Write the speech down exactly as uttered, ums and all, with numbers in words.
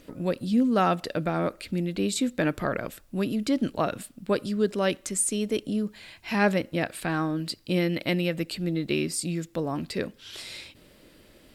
what you loved about communities you've been a part of, what you didn't love, what you would like to see that you haven't yet found in any of the communities you've belonged to.